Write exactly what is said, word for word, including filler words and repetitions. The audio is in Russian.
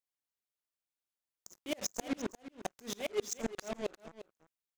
сбер салют а ты женишься на кого то